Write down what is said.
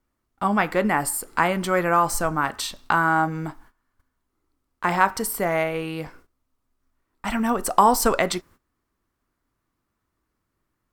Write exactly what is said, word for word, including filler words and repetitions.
Oh my goodness. I enjoyed it all so much. Um, I have to say, I don't know. It's also edu-